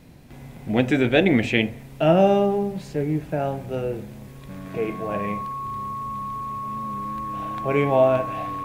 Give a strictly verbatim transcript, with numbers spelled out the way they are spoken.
Went through the vending machine. Oh, so you found the gateway. What do you want?